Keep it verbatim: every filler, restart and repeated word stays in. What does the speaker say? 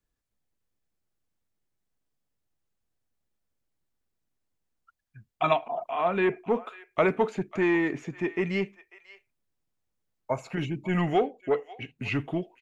Alors, à l'époque, à l'époque, c'était, c'était ailier. Parce que j'étais nouveau, ouais, je, je cours.